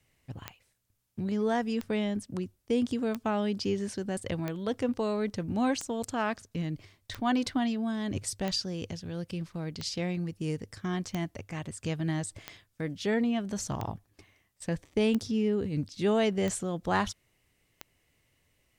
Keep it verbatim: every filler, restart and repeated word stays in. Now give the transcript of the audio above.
your life. We love you, friends. We thank you for following Jesus with us, and we're looking forward to more Soul Talks in twenty twenty-one, especially as we're looking forward to sharing with you the content that God has given us for Journey of the Soul. So thank you. Enjoy this little blast.